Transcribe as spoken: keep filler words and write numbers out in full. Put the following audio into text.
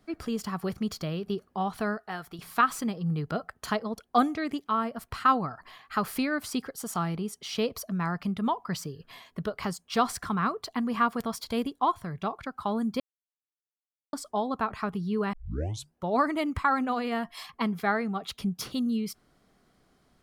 very pleased to have with me today the author of the fascinating new book titled Under the Eye of Power, How Fear of Secret Societies Shapes American Democracy. The book has just come out, and we have with us today the author, Doctor Colin Dick. Us all about how the U S was born in paranoia and very much continues